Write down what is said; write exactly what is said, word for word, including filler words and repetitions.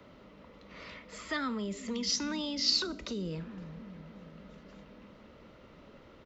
Самые смешные шутки.